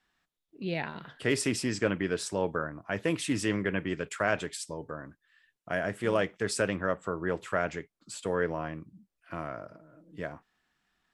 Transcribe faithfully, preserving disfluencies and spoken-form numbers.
Yeah. K C C is going to be the slow burn. I think she's even going to be the tragic slow burn. I, I feel like they're setting her up for a real tragic storyline. Uh, yeah.